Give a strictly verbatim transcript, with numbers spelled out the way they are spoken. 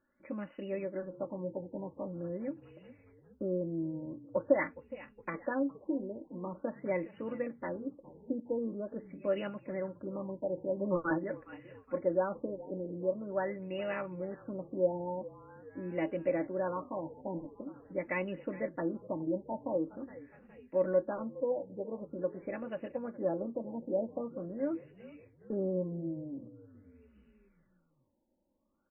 mucho más frío, yo creo que está como un poquito más al medio. Eh, o sea, acá en Chile, más hacia el sur del país, sí te diría que sí podríamos tener un clima muy parecido al de Nueva York, porque ya hace, en el invierno igual neva mucho en la ciudad y la temperatura baja bastante, y acá en el sur del país también pasa eso. Por lo tanto, yo creo que si lo quisiéramos hacer como equivalente en una ciudad de Estados Unidos, eh,